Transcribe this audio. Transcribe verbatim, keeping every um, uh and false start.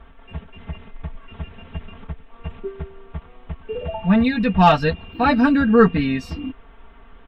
When you deposit five hundred rupees,